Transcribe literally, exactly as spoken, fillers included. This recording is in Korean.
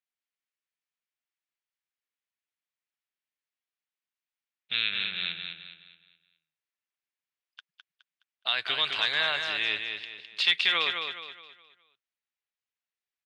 음음음. 아 그건 당연하지. 칠 킬로